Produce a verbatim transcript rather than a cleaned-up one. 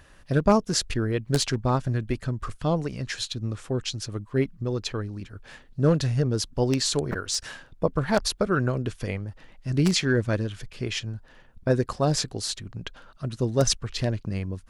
At about this period, Mister Boffin had become profoundly interested in the fortunes of a great military leader, known to him as Bully Sawyers, but perhaps better known to fame, and easier of identification, by the classical student under the less Britannic name of